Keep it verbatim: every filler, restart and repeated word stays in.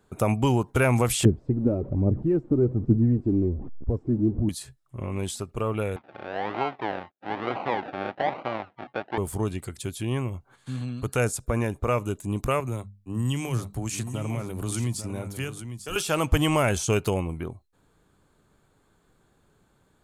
Там был вот прям вообще всегда там оркестр этот удивительный, «Последний путь», он, значит, отправляет вроде как тетю Нину, угу. Пытается понять, правда это неправда, не может получить не нормальный, может вразумительный нормальный, ответ. Вразумительный. Короче, она понимает, что это он убил.